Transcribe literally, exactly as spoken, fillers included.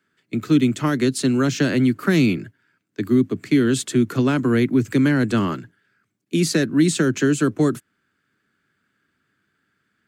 including targets in Russia and Ukraine. The group appears to collaborate with Gamaredon. E S E T researchers report